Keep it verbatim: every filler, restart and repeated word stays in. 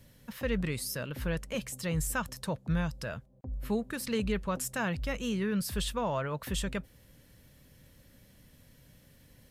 för i Bryssel för ett extrainsatt toppmöte. Fokus ligger på att stärka E U:s försvar och försöka